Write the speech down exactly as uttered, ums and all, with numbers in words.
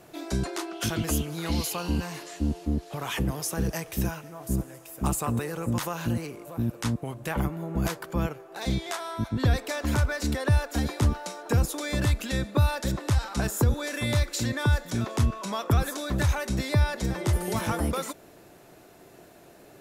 خمسمية وصلنا وراح نوصل أكثر، أساطير بظهري وبدعمهم أكبر. لايكات حبشكلات تصوير كليبات أسوي رياكشنات مقالب وتحديات وحبك